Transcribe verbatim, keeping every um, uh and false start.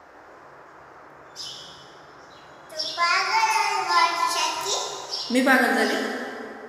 मी पागल झाली.